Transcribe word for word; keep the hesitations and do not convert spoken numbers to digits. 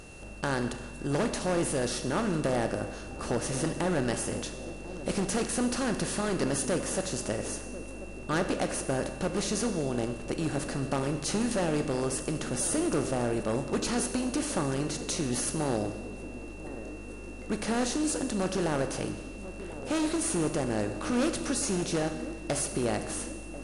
And Leuthäuser Schnarrenberger causes an error message. It can take some time to find a mistake such as this. I B Expert publishes a warning that you have combined two variables into a single variable which has been defined too small. Recursions and modularity. Here you can see a demo. Create procedure S B X.